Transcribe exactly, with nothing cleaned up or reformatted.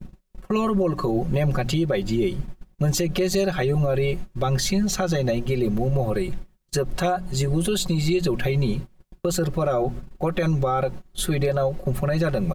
फ्लरबलखौ नेमखान्थि बायदियै मोनसे गेजेर हायुंआरि बांसिन साजायनाय गेलेमु महरै जोबथा जिगुजौ स्निजि जौथाइनि बोसोरफोराव गटेनबार्ग, सुइडेनाव खुंफुंनाय जादोंमोन।